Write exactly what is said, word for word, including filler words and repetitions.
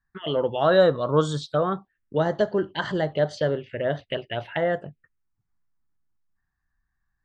على ربعاية يبقى الرز استوى، وهتاكل احلى كبسة بالفراخ كلتها في حياتك.